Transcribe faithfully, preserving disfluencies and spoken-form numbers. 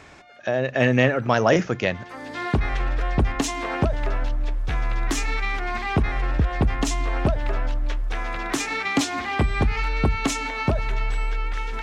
and, and entered my life again.